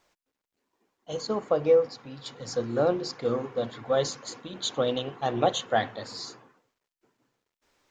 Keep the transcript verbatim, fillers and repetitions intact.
Esophageal speech is a learned skill that requires speech training and much practice.